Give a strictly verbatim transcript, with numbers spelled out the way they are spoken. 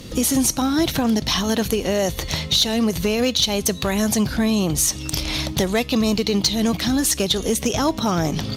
is inspired from the palette of the earth, shown with varied shades of browns and creams. The recommended internal colour schedule is the Alpine.